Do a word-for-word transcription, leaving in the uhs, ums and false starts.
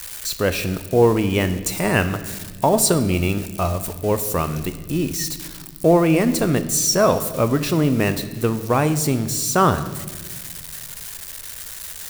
expression orientem, also meaning of or from the east. Orientem itself originally meant the rising sun.